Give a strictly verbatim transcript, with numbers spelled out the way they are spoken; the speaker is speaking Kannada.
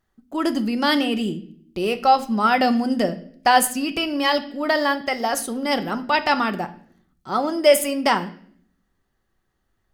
ಕುಡದ್ ವಿಮಾನೇರಿ ಟೇಕ್ ಆಫ್ ಮಾಡೋ ಮುಂದ್ ತಾ ಸೀಟಿನ್ ಮ್ಯಾಲ್ ಕೂಡಲ್ಲಂತೆಲ್ಲಾ ಸುಮ್ನೆ ರಂಪಾಟ ಮಾಡ್ದ, ಅವನ್ ದೆಸಿಂದ